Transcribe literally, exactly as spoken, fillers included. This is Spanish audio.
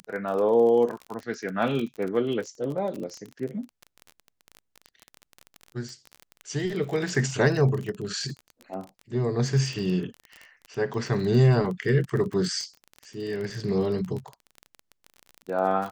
entrenador profesional, ¿te duele la espalda, la pierna? Pues sí, lo cual es extraño porque pues sí, Ah, digo, no sé si sea cosa mía o qué, pero pues sí, a veces me duele un poco. ya.